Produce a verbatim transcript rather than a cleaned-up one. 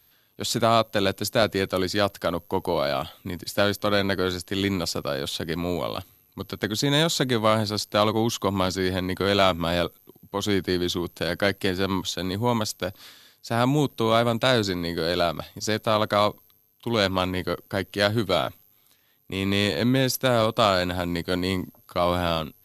jos sitä ajattelee, että sitä tietä olisi jatkanut koko ajan, niin sitä olisi todennäköisesti linnassa tai jossakin muualla. Mutta että kun siinä jossakin vaiheessa sitten alkoi uskomaan siihen niin kuin elämään ja positiivisuutta ja kaikkeen semmoisen, niin huomasi, että sehän muuttuu aivan täysin niin kuin elämä. Ja se, että alkaa tulemaan niin kuin kaikkia hyvää, niin, niin en mie sitä ota enää niin, niin kauhean